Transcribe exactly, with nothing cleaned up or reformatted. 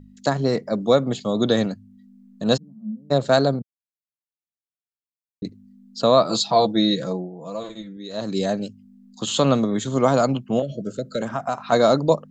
بتفتح لي أبواب مش موجودة هنا. الناس فعلا سواء أصحابي أو قرايبي أهلي يعني، خصوصا لما بيشوف الواحد عنده طموح وبيفكر يحقق حاجة أكبر